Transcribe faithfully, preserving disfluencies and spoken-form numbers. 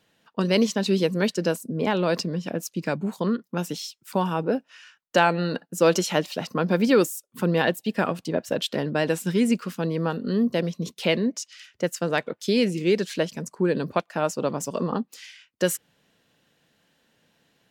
Und wenn ich natürlich jetzt möchte, dass mehr Leute mich als Speaker buchen, was ich vorhabe, dann sollte ich halt vielleicht mal ein paar Videos von mir als Speaker auf die Website stellen, weil das Risiko von jemandem, der mich nicht kennt, der zwar sagt, okay, sie redet vielleicht ganz cool in einem Podcast oder was auch immer, das